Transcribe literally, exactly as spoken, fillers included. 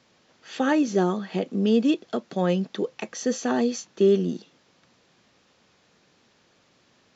Faisal had made it a point to exercise daily